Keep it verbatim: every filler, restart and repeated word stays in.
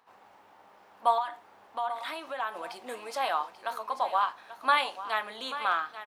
บอสบอสให้เวลาหนูอาทิตย์นึงไม่ใช่หรอแล้วเขาก็บอกว่าไม่งานมันรีบมา